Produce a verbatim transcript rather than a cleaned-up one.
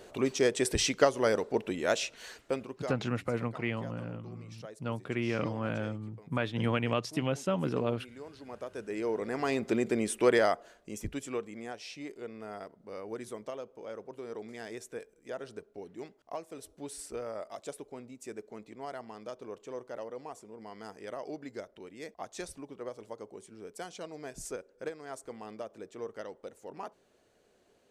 ceea ce este și cazul aeroportul Iași, pentru que... Portanto, os meus pais não queriam, não queriam mais nenhum animal de estimação, mas eu lá... Um milion jumătate de euro nemai întâlnit în istoria instituțiilor din Iași și în orizontală, aeroportul în România este iarăși de podium. Altfel spus, această condiție de continuare a mandatelor celor care au rămas în urma mea era obligatorie. Acest lucru trebuia să-l facă Consiliul Județean și anume să reînnoiască mandatele celor care au performat.